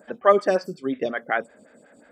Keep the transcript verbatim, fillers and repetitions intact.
The protest and three Democrats